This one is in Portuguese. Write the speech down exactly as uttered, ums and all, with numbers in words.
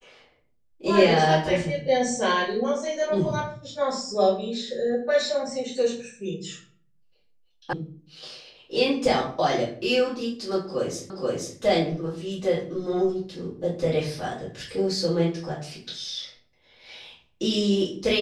E Olha, ah, estava tens... aqui a pensar, nós ainda não Hum. falámos dos nossos hobbies. Eh, Quais são assim os teus preferidos? Então, olha, eu digo-te uma coisa, uma coisa, tenho uma vida muito atarefada, porque eu sou mãe de quatro filhos e